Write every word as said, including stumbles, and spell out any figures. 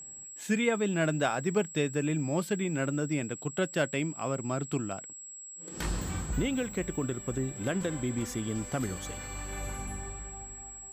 சிரியாவில் நடந்த அதிபர் தேர்தலில் மோசடி நடந்தது என்ற குற்றச்சாட்டையும் அவர் மறுத்துள்ளார். நீங்கள் கேட்டுக்கொண்டிருப்பது லண்டன் பிபிசியின் தமிழோசை.